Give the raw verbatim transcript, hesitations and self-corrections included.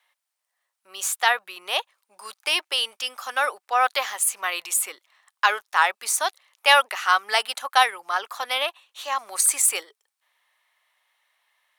Mister বিনে গোটেই পেইণ্টিংখনৰ ওপৰতে হাঁচি মাৰি দিছিল আৰু তাৰ পিছত তেওঁৰ ঘাম লাগি থকা ৰুমালখনেৰে সেয়া মচিছিল।